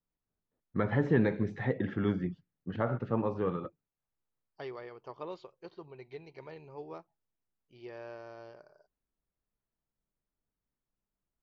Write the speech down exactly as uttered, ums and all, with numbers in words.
ما تحس انك مستحق الفلوس دي. مش عارف انت فاهم قصدي ولا لا. ايوه ايوه، طب خلاص اطلب من الجن كمان ان هو ي...